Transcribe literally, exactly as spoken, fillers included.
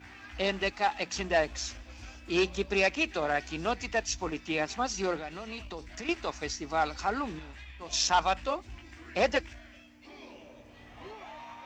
έντεκα εξήντα έξι. Η Κυπριακή τώρα κοινότητα της πολιτείας μας διοργανώνει το τρίτο φεστιβάλ Χαλούμιου το Σάββατο έντεκα